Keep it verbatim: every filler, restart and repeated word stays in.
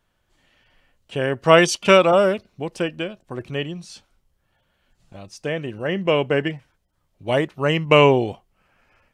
Carey Price cut. All right, we'll take that for the Canadians. Outstanding. Rainbow, baby. White rainbow.